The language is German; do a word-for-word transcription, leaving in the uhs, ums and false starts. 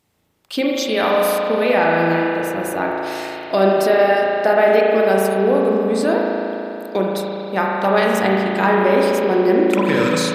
Kimchi aus Korea, wenn das was sagt. Und äh, dabei legt man das rohe Gemüse und ja, dabei ist es eigentlich egal, welches man nimmt. Okay, das